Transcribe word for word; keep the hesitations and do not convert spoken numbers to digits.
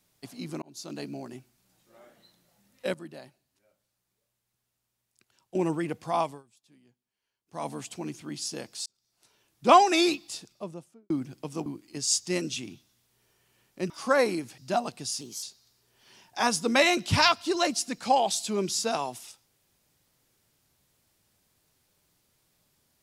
even on Sunday morning. Every day. I want to read a Proverbs to you. Proverbs twenty-three six. Don't eat of the food of the who is stingy and crave delicacies. As the man calculates the cost to himself,